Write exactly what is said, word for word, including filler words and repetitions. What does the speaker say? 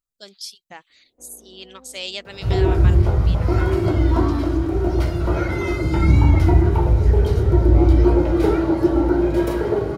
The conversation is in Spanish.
Conchita. Sí, no sé, ella también me daba malas propinas.